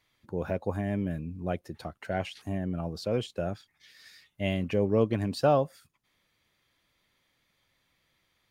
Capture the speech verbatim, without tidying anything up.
People heckle him and like to talk trash to him and all this other stuff. And Joe Rogan himself